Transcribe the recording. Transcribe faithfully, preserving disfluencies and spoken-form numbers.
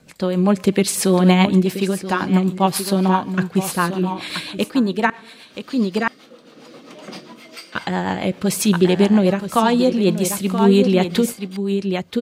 e molte persone in difficoltà non possono acquistarli e quindi gra- e quindi gra- uh, è possibile per noi raccoglierli e distribuirli a tutti